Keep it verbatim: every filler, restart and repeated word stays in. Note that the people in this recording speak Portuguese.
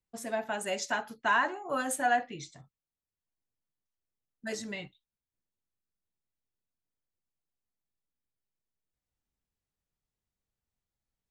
Você vai fazer é estatutário ou é seletista? Regimento.